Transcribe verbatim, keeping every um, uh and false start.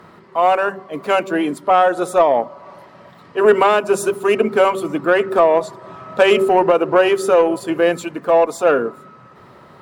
honor, and country inspires us all. It reminds us that freedom comes with a great cost, paid for by the brave souls who've answered the call to serve.